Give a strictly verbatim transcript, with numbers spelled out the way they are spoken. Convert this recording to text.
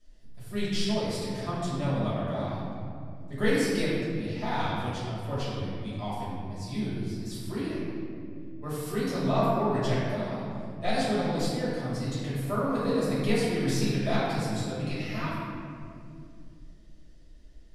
The free choice to come to know and love our God. The greatest gift that we have, which unfortunately we often misuse, is freedom. We're free to love or reject God. That is where the Holy Spirit comes in to confirm within us the gifts we receive at baptism so that we can have them.